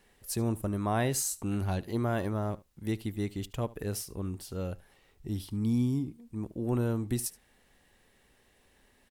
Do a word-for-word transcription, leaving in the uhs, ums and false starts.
Reaktion von den meisten halt immer, immer wirklich, wirklich top ist und äh, ich nie ohne ein bisschen